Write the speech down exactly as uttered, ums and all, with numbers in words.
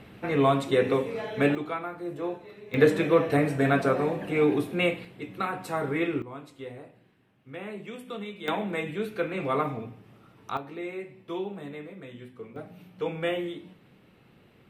Launch किया। तो मैं लुकाना के जो इंडस्ट्री को थैंक्स देना चाहता हूँ कि उसने इतना अच्छा रील लॉन्च किया है। मैं यूज़ तो नहीं किया हूँ, मैं यूज़ करने वाला हूँ, अगले दो महीने में मैं यूज़ करूँगा। तो मैं